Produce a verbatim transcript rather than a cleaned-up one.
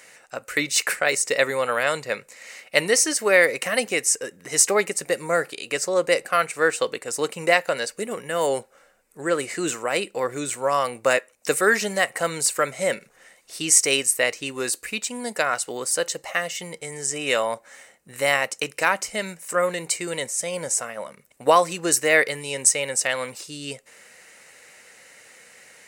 uh, preach Christ to everyone around him. And this is where it kind of gets, uh, his story gets a bit murky. It gets a little bit controversial because looking back on this, we don't know really who's right or who's wrong, but the version that comes from him, he states that he was preaching the gospel with such a passion and zeal that it got him thrown into an insane asylum. While he was there in the insane asylum, he